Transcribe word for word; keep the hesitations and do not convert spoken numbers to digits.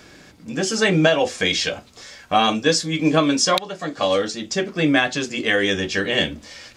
This is a metal fascia. Um, this you can come in several different colors. It typically matches the area that you're in.